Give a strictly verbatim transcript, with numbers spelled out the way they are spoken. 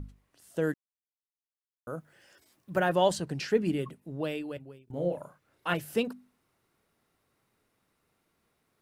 thirty, but I've also contributed way, way, way more. I think